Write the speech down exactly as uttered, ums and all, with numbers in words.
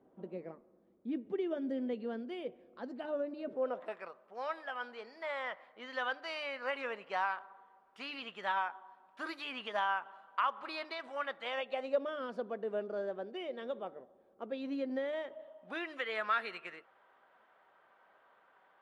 கேட்கலாம். இப்படி வந்து இன்னைக்கு வந்து அதுக்காக வேண்டிய போனை கேட்கறது. போன்ல வந்து என்ன, இதுல வந்து ரேடியோ இருக்கா, டிவி இருக்குதா, திருச்சி இருக்குதா, அப்படி என்றே போனை தேவைக்கு அதிகமா ஆசைப்பட்டு வேண்டதை வந்து நாங்க பார்க்கிறோம். அப்ப இது என்ன வீண் விரயமாக இருக்குது.